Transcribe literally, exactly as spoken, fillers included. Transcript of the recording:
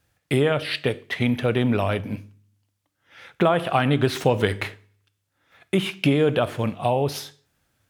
Er steckt hinter dem Leiden. Gleich einiges vorweg. Ich gehe davon aus,